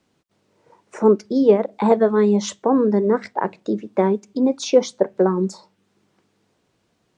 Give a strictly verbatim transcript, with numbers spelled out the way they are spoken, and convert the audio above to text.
Fan 't jier hawwe wy in spannende nachtaktiviteit yn it tsjuster pland.